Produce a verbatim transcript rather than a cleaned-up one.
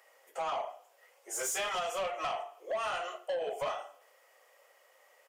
power is the same as what now? one over